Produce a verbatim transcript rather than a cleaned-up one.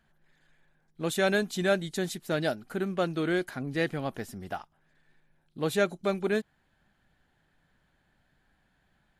러시아는 지난 이천십사 년 크림반도를 강제 병합했습니다. 러시아 국방부는